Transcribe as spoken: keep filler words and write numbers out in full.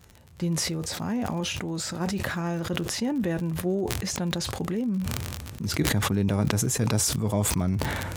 den C O zwei Ausstoß radikal reduzieren werden, wo ist dann das Problem? Es gibt kein Problem daran. Das ist ja das, worauf man